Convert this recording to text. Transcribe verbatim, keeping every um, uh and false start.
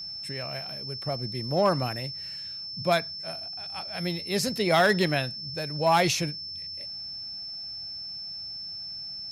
You know, it would probably be more money. But, uh, I mean, isn't the argument that why should